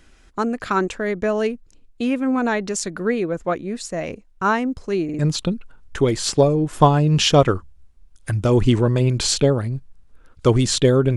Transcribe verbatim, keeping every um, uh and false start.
On the contrary, Billy, even when I disagree with what you say, I'm pleased. Instant to a slow, fine shudder, and though he remained staring, though he stared